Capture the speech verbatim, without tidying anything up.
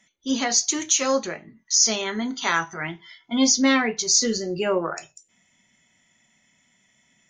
He has two children, Sam and Catherine, and is married to Susan Gilroy.